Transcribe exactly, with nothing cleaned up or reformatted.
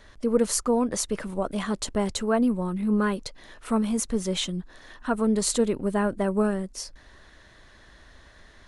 They would have scorned to speak of what they had to bear to anyone who might, from his position, have understood it without their words.